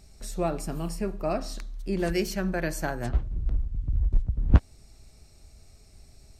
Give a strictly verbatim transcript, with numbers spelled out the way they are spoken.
sexuals amb el seu cos i la deixa embarassada.